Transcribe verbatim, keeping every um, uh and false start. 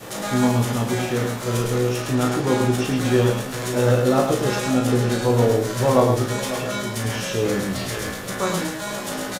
No, znowu się Szczynak, bo gdy przyjdzie e, lato, to Szczynak będzie wolał, wolał wybrać niż